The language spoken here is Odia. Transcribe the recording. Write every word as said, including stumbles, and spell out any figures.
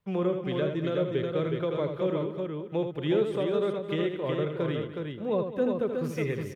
मोर पिलादिनर बेकरଙ୍କ ପାଖରୁ ମୋ ପ୍ରିୟ ସ୍ୱାଦର କେକ୍ ଅର୍ଡର କରି ମୁଁ ଅତ୍ୟନ୍ତ ଖୁସି ହେଲି।